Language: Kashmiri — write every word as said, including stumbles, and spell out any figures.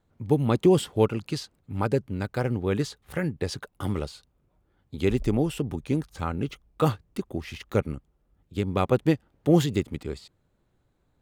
بہٕ متیوس ہوٹل کس مدد نہٕ کرن وٲلس فرنٹ ڈیسک عملس ییٚلہ تمو سۄ بکنگ ژھانڈنٕچ کانٛہہ تہ کوشش کٔر نہٕ ییٚمہ باپت مےٚ پونٛسہٕ دِتمتۍ ٲسۍ۔